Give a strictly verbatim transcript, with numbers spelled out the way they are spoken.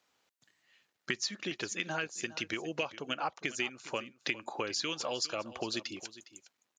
Bezüglich des Inhalts sind die Beobachtungen abgesehen von den Kohäsionsausgaben positiv.